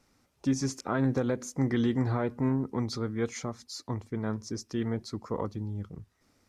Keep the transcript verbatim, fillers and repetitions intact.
Dies ist eine der letzten Gelegenheiten, unsere Wirtschafts- und Finanzsysteme zu koordinieren.